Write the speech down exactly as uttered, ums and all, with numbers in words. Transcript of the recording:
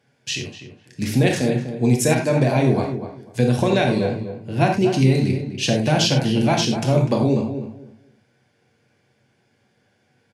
לפני כן הוא ניצח גם באיואה, ונכון להיום, רק ניקי היילי, שהייתה השגרירה של טראמפ באו"ם,